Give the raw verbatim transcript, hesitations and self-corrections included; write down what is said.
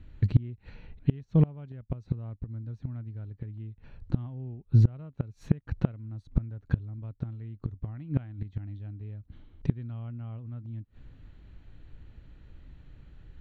रखिए। इस तो इलावा जे आपां सरदार परमिंदर सिंह उन्हां दी गल करिए तां ओह ज़्यादातर सिख धर्म नाल संबंधित गल्लां बातां लई गुरबाणी गायन लई जाणे जांदे आ ते इहदे नाल नाल उन्हां दीयां